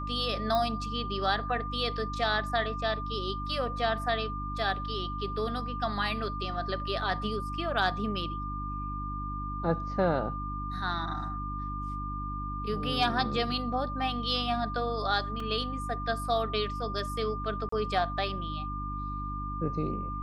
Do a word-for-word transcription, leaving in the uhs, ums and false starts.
पड़ती है, नौ इंच की दीवार पड़ती है, तो चार साढ़े चार की एक की और चार साढ़े चार की एक की, दोनों की कंबाइंड होती है, मतलब कि आधी उसकी और आधी मेरी। अच्छा। हाँ, क्योंकि यहाँ जमीन बहुत महंगी है, यहाँ तो आदमी ले ही नहीं सकता, सौ डेढ़ सौ गज से ऊपर तो कोई जाता ही नहीं है।